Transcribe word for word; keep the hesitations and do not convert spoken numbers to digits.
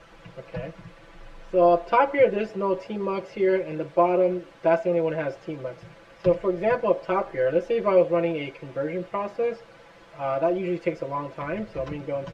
Okay. So up top here, there's no team mux here, and the bottom, that's the only one that has team mux. So for example, up top here, let's say if I was running a conversion process, uh, that usually takes a long time. So I'm going to go into